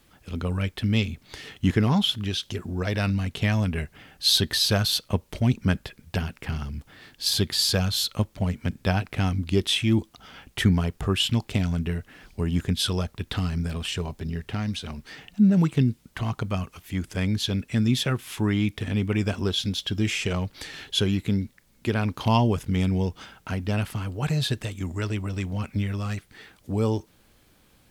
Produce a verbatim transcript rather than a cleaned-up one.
It'll go right to me. You can also just get right on my calendar, success appointment dot com. success appointment dot com gets you to my personal calendar where you can select a time that'll show up in your time zone. And then we can talk about a few things. And, and these are free to anybody that listens to this show. So you can get on call with me and we'll identify what is it that you really, really want in your life. We'll